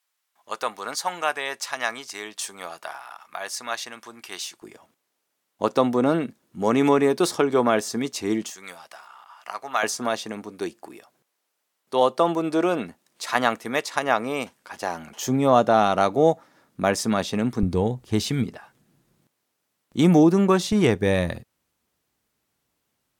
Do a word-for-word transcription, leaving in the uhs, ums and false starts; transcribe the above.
어떤 분은 성가대의 찬양이 제일 중요하다 말씀하시는 분 계시고요. 어떤 분은 뭐니 뭐니 해도 설교 말씀이 제일 중요하다라고 말씀하시는 분도 있고요. 또 어떤 분들은 찬양팀의 찬양이 가장 중요하다라고 말씀하시는 분도 계십니다. 이 모든 것이 예배,